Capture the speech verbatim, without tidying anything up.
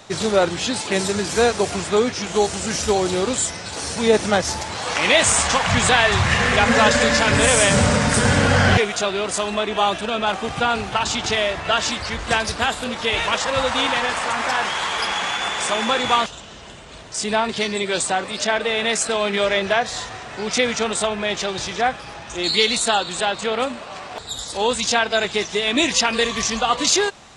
İzin vermişiz. Kendimiz de dokuzda üç, yüzde otuz üç ile oynuyoruz. Bu yetmez. Enes çok güzel yaklaştı çembere ve Keviç alıyor savunma reboundunu Ömer Kurt'tan Daşic'e. Daşic yüklendi ters dönüke. Başarılı değil Enes Santer. Savunma rebound. Sinan kendini gösterdi. İçeride Enes'le oynuyor Ender. Vučević onu savunmaya çalışacak. E, Bielisa düzeltiyorum. Oğuz içeride hareketli. Emir çemberi düşündü. Atışı.